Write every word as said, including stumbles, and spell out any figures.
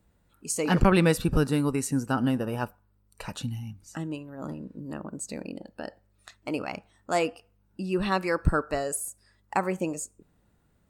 You say, and probably most people are doing all these things without knowing that they have catchy names. I mean, really, no one's doing it. But anyway, like, you have your purpose. Everything's